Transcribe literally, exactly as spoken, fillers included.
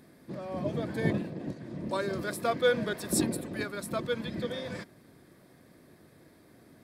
Uh, overtake by Verstappen, but it seems to be a Verstappen victory.